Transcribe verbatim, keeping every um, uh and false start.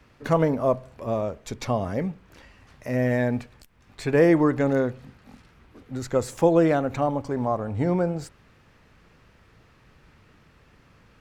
Coming up uh, to time, and today we're going to discuss fully anatomically modern humans.